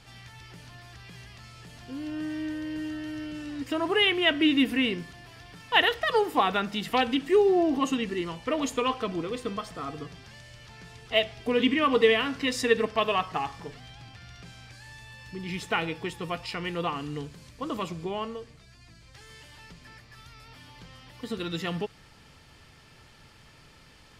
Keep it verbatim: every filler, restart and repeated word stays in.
Mm, sono pure i miei ability free. Ah, in realtà non fa tantissimo, fa di più coso di prima. Però questo locca pure, questo è un bastardo. Eh, quello di prima poteva anche essere droppato l'attacco. Quindi ci sta che questo faccia meno danno. Quando fa su Gohan? Questo credo sia un po'...